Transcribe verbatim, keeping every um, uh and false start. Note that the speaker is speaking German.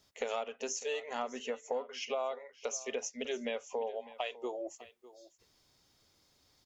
Gerade deswegen habe ich ja vorgeschlagen, dass wir das Mittelmeerforum einberufen.